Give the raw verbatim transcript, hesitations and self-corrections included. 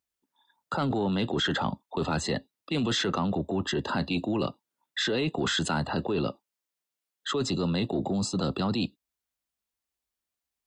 看过美股市场会发现，并不是港股估值太低估了，是 A 股实在太贵了。说几个美股公司的标的。